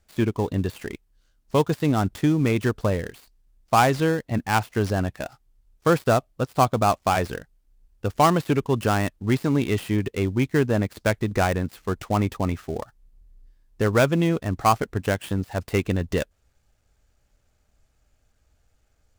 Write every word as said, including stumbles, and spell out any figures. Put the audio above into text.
pharmaceutical industry, focusing on two major players, Pfizer and AstraZeneca. First up, let's talk about Pfizer. The pharmaceutical giant recently issued a weaker-than-expected guidance for twenty twenty-four. Their revenue and profit projections have taken a dip.